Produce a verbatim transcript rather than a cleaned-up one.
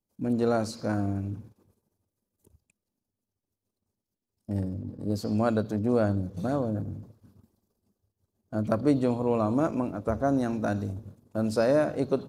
menjelaskan. Ya, ya semua ada tujuan. Kenapa? Nah, tapi jumhur ulama mengatakan yang tadi, dan saya ikut